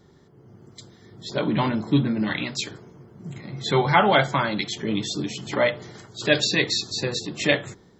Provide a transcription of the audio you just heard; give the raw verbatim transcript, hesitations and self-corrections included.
so that we don't include them in our answer. Okay, so how do I find extraneous solutions, right? Step six says to check